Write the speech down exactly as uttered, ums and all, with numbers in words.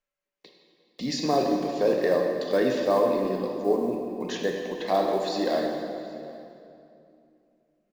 Diesmal überfällt er drei Frauen in ihrer Wohnung und schlägt brutal auf sie ein.